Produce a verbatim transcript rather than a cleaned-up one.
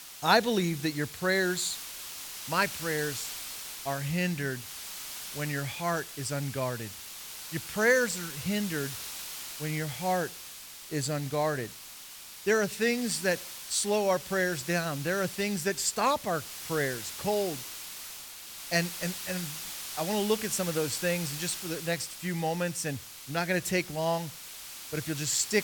I believe that your prayers, my prayers, are hindered when your heart is unguarded. Your prayers are hindered when your heart is unguarded. There are things that slow our prayers down. There are things that stop our prayers cold. And and and I want to look at some of those things just for the next few moments, and I'm not going to take long, but if you'll just stick